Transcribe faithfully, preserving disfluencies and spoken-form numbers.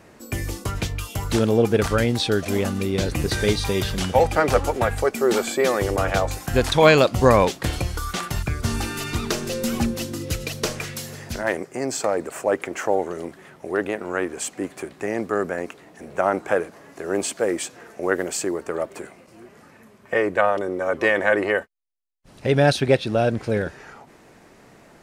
Doing a little bit of brain surgery on the, uh, the space station. Both times I put my foot through the ceiling in my house. The toilet broke. I am inside the flight control room, and we're getting ready to speak to Dan Burbank and Don Pettit. They're in space, and we're going to see what they're up to. Hey, Don and uh, Dan, howdy here. Hey, Mass, we got you loud and clear.